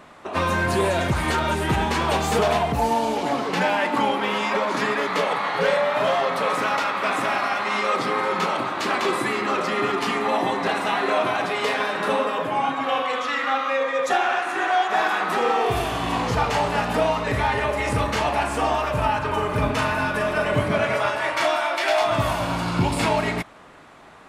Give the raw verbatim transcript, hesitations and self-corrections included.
나의 꿈이 이뤄지는 곳 저 사람과 사람이 이어주는 곳 자꾸 시너지를 키워 혼자 살려가지 않고 부끄럽겠지만 내게 자랑스러운 곳 사고나도 내가 여기서 너가 서로 봐도 불편만 하면 너를 불편하게 만들 거라면 목소리